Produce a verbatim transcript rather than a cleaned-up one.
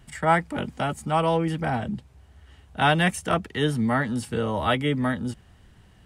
track, but that's not always bad. Uh, next up is Martinsville. I gave Martinsville